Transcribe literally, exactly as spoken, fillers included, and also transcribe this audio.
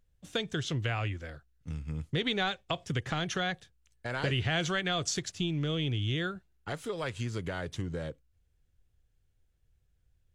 I think there's some value there. Mm-hmm. Maybe not up to the contract and I, that he has right now at sixteen million dollars a year. I feel like he's a guy, too, that